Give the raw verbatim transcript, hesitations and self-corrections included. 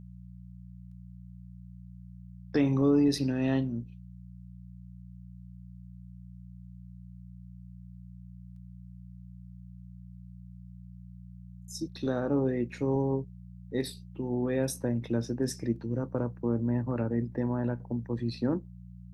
Tengo diecinueve años. Sí, claro, de hecho estuve hasta en clases de escritura para poder mejorar el tema de la composición